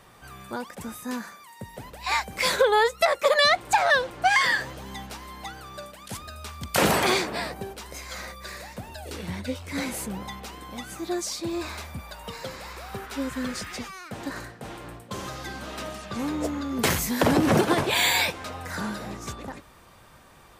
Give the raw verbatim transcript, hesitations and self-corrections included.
湧くとさ、殺したくなっちゃう。やり返すの珍しい。油断しちゃった。うーん、すごい顔した。